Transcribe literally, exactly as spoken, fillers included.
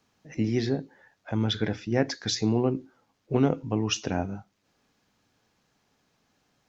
Llisa amb esgrafiats que simulen una balustrada.